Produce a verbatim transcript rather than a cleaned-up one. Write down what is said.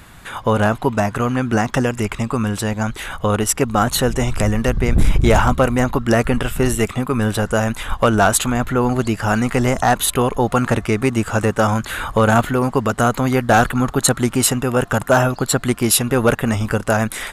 और आपको बैकग्राउंड में ब्लैक कलर देखने को मिल जाएगा। और इसके बाद चलते हैं कैलेंडर पे, यहाँ पर भी आपको ब्लैक इंटरफेस देखने को मिल जाता है। और लास्ट में आप लोगों को दिखाने के लिए ऐप स्टोर ओपन करके भी दिखा देता हूँ और आप लोगों को बताता हूँ ये डार्क मोड कुछ एप्लीकेशन पे वर्क करता है और कुछ एप्लीकेशन पे वर्क नहीं करता है।